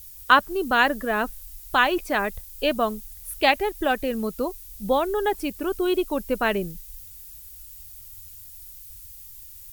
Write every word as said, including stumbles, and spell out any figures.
আপনি bar graph, pie chart এবং scatter প্লটের মতো বর্ণনা চিত্র তৈরি করতে পারেন।